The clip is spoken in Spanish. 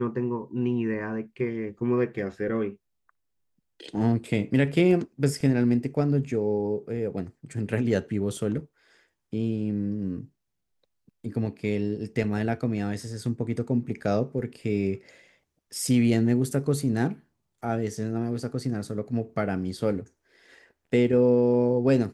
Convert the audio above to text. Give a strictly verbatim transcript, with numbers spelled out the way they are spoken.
no tengo ni idea de qué, cómo de qué hacer hoy. Ok, mira que pues generalmente cuando yo, eh, bueno, yo en realidad vivo solo y, mm, y como que el, el tema de la comida a veces es un poquito complicado porque si bien me gusta cocinar, a veces no me gusta cocinar solo como para mí solo. Pero bueno,